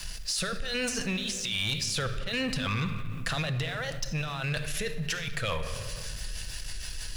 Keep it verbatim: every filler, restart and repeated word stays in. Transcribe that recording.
Serpens nisi serpentum comederit non fit Draco.